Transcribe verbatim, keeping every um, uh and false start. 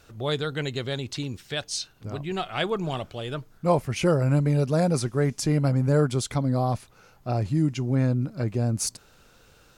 Boy, they're going to give any team fits. No. Would you not? I wouldn't want to play them. No, for sure. And, I mean, Atlanta's a great team. I mean, they're just coming off a huge win against